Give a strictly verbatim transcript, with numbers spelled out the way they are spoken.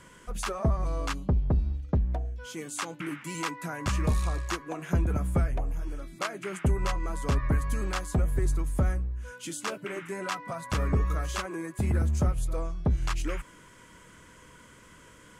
Upstar. She ain't sample D in time. She love hard grip, one hand and I fight. But I just do not matter. Breast too nice in her face, still fine. She slurping it in like pasta. Look how shiny the tea, that's trap star. She love